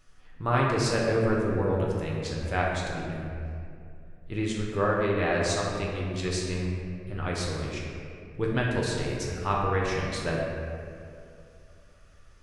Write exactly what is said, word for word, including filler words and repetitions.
Mind is set over the world of things and facts to be known. It is regarded as something existing in isolation, with mental states and operations that